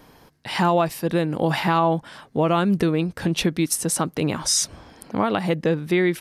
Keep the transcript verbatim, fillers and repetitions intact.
how I fit in or how what I'm doing contributes to something else. Right? I had the very